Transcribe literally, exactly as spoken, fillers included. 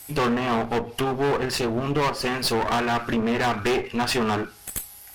En el torneo obtuvo el segundo ascenso a la Primera B Nacional.